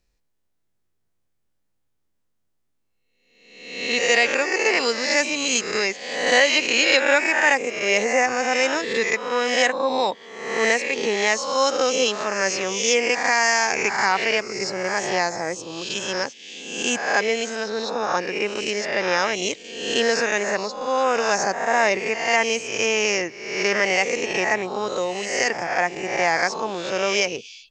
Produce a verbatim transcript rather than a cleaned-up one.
Creo que tenemos muchas similitudes. ¿Sabes, Jacqueline? Yo creo que para que tu viaje sea más ameno, yo te puedo enviar como unas pequeñas fotos e información bien de cada, de cada feria, porque son demasiadas, ¿sabes? Son muchísimas. Y también me dices más o menos como cuánto tiempo tienes planeado venir. Y nos organizamos por WhatsApp para ver qué planes, eh, de manera que te quede también como todo muy cerca, para que te hagas como un solo viaje.